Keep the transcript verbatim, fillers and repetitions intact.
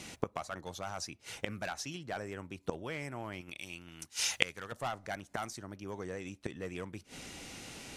pues pasan cosas así. En Brasil ya le dieron visto bueno, en, en eh, creo que fue Afganistán, si no me equivoco, ya le, le dieron visto